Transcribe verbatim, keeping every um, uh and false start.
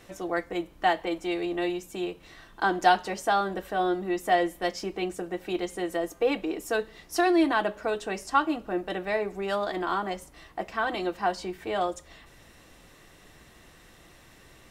the work they, that they do. You know, you see um, Doctor Sell in the film who says that she thinks of the fetuses as babies. So certainly not a pro-choice talking point, but a very real and honest accounting of how she feels.